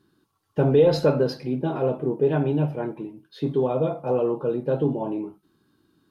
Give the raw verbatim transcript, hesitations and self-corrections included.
També ha estat descrita a la propera mina Franklin, situada a la localitat homònima.